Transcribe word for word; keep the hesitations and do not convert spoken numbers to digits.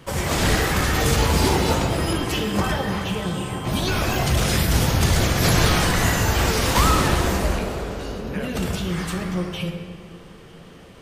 Triple kill.